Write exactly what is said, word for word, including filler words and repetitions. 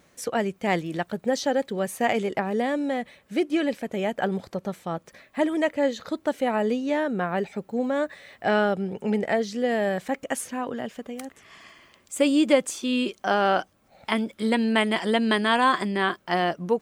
السؤال التالي: لقد نشرت وسائل الإعلام فيديو للفتيات المختطفات، هل هناك خطة فعلية مع الحكومة من أجل فك أسر هؤلاء الفتيات؟ سيدتي، أن لما لما نرى أن